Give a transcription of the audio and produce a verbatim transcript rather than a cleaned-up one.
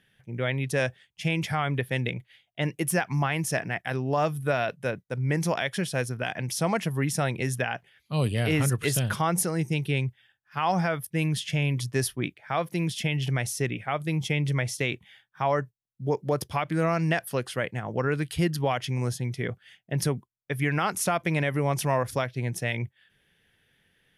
Do I need to change how I'm defending? And it's that mindset. And I, I love the, the, the mental exercise of that. And so much of reselling is that. Oh yeah. Is, one hundred percent. Is constantly thinking, how have things changed this week? How have things changed in my city? How have things changed in my state? How are, what, what's popular on Netflix right now? What are the kids watching and listening to? And so if you're not stopping and every once in a while reflecting and saying,